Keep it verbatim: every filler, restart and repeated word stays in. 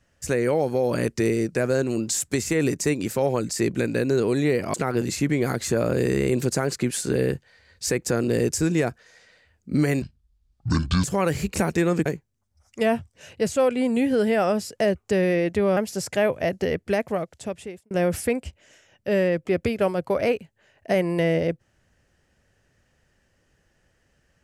slag i år, hvor at, øh, der har været nogle specielle ting i forhold til blandt andet olie og snakket i shipping-aktier øh, inden for tankskibssektoren øh, tidligere. Men jeg tror da helt klart, det er noget, vi kan. Ja, jeg så lige en nyhed her også, at øh, det var ham, der skrev, at øh, BlackRock-topchefen Larry Fink øh, bliver bedt om at gå af af en... Øh,